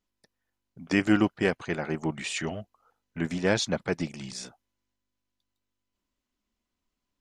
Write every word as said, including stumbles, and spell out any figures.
Développé après la Révolution, le village n'a pas d'église.